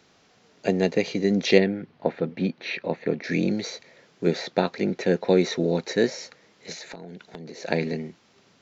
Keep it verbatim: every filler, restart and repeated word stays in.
Another hidden gem of a beach of your dreams with sparkling turquoise waters is found on this island.